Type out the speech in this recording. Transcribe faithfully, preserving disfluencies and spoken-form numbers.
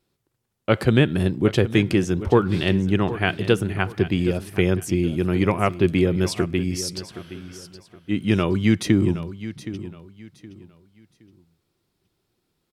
a commitment, which a commitment, I think is important, think and is you don't have. It doesn't have to be a fancy. You know, you don't have to be a Mister Beast. You know, YouTube. You know, YouTube. You know, YouTube.